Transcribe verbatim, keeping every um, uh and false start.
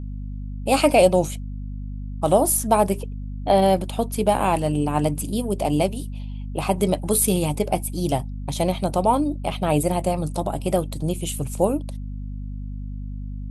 هي حاجة إضافي. خلاص بعد كده آه بتحطي بقى على ال- على الدقيق وتقلبي لحد ما بصي هي هتبقى تقيلة، عشان احنا طبعا احنا عايزينها تعمل طبقة كده وتتنفش في الفرن.